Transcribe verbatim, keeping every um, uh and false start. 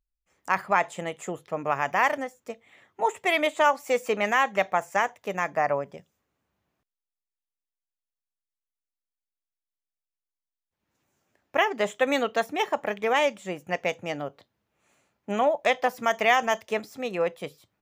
Охваченный чувством благодарности, муж перемешал все семена для посадки на огороде. Правда, что минута смеха продлевает жизнь на пять минут? Ну, это смотря над кем смеетесь.